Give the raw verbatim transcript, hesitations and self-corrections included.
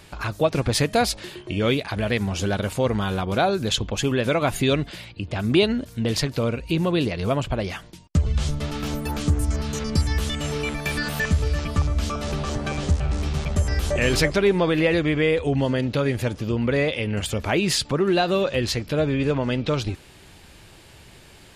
a cuatro pesetas y hoy hablaremos de la reforma laboral, de su posible derogación y también del sector inmobiliario. Vamos para allá. El sector inmobiliario vive un momento de incertidumbre en nuestro país. Por un lado, el sector ha vivido momentos difíciles